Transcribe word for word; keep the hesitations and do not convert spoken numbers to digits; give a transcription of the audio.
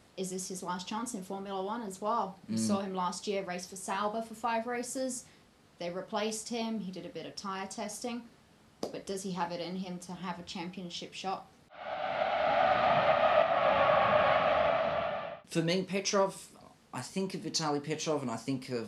is this his last chance in Formula One as well? Mm. We saw him last year race for Sauber for five races. They replaced him. He did a bit of tyre testing. But does he have it in him to have a championship shot? For me, Petrov, I think of Vitaly Petrov and I think of